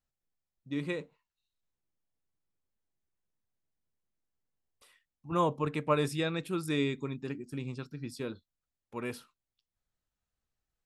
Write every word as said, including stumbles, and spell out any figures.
Yo dije, no, porque parecían hechos de con inte- inteligencia artificial. Por eso.